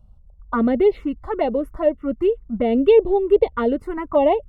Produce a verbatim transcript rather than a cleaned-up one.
আমাদের শিক্ষা ব্যবস্থার প্রতি ব্যঙ্গের ভঙ্গিতে আলোচনা করায়